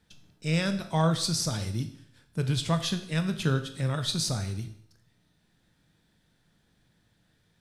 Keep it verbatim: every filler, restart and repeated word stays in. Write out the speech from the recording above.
and our society, the destruction and the church and our society,